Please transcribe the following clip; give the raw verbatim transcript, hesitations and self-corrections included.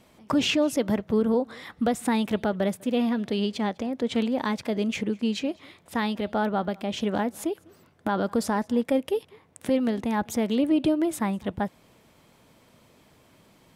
खुशियों से भरपूर हो, बस साईं कृपा बरसती रहे, हम तो यही चाहते हैं। तो चलिए आज का दिन शुरू कीजिए साईं कृपा और बाबा के आशीर्वाद से, बाबा को साथ लेकर के। फिर मिलते हैं आपसे अगली वीडियो में। साईं कृपा।